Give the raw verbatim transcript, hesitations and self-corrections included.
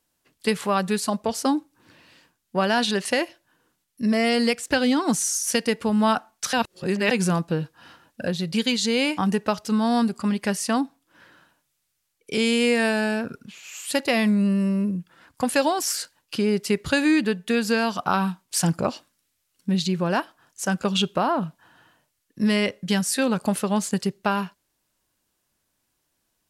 des fois deux cents pour cent. Voilà, je l'ai fait. Mais l'expérience, c'était pour moi très... Par exemple, j'ai dirigé un département de communication et euh, c'était une conférence qui était prévue de deux heures à cinq heures. Mais je dis, voilà, cinq heures, je pars. Mais bien sûr, la conférence n'était pas